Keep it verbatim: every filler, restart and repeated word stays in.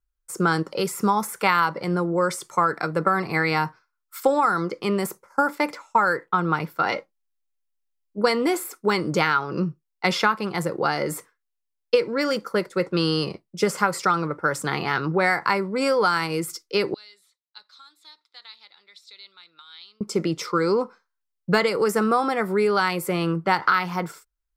This month, a small scab in the worst part of the burn area formed in this perfect heart on my foot. When this went down, as shocking as it was, it really clicked with me just how strong of a person I am, where I realized it was a concept that I had understood in my mind to be true, but it was a moment of realizing that I had